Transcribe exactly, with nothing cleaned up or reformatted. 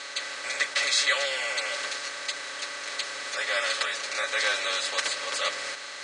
Nick Cation. That guy knows what he's, that guy knows what's what's up.